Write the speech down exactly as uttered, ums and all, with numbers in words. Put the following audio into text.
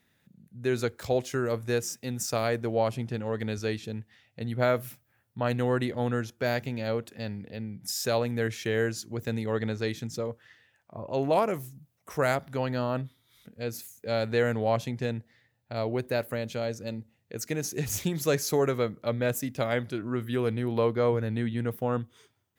there's a culture of this inside the Washington organization, and you have minority owners backing out and, and selling their shares within the organization. So uh, a lot of crap going on as uh, there in Washington uh, with that franchise, and it's gonna. It seems like sort of a, a messy time to reveal a new logo and a new uniform.